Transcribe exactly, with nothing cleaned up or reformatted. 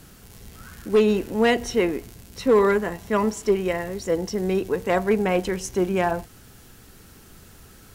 We went to tour the film studios and to meet with every major studio